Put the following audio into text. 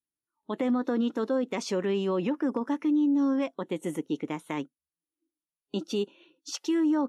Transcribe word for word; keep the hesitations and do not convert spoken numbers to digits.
お手元に届いた書類をよくご確認の上お手続きください。いち、支給要